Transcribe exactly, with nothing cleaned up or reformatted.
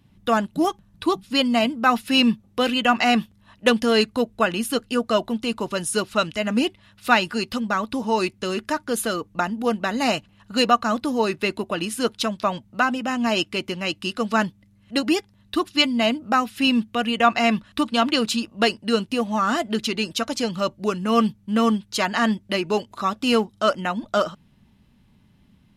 toàn quốc thuốc viên nén bao phim Peridom-M. Đồng thời, Cục Quản lý Dược yêu cầu Công ty Cổ phần Dược phẩm Tenamid phải gửi thông báo thu hồi tới các cơ sở bán buôn bán lẻ, gửi báo cáo thu hồi về Cục Quản lý Dược trong vòng ba mươi ba ngày kể từ ngày ký công văn. Được biết, thuốc viên nén bao phim Peridom-M thuộc nhóm điều trị bệnh đường tiêu hóa được chỉ định cho các trường hợp buồn nôn, nôn, chán ăn, đầy bụng, khó tiêu, ợ nóng, ợ